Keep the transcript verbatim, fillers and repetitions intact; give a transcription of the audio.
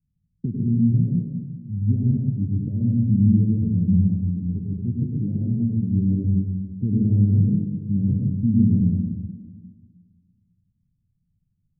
su comunidad ya estaban unidas al máximo, por supuesto que ambos estuvieron creando, ¿no? Y de ganar.